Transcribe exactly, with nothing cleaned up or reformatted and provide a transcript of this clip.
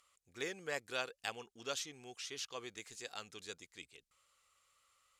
Glenn ম্যাকগ্রার এমন উদাসীন মুখ শেষ কবে দেখেছে আন্তর্জাতিক ক্রিকেট?